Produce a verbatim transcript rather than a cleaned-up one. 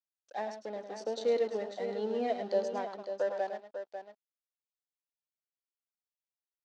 Aspirin is associated with anemia and does not confer benefit.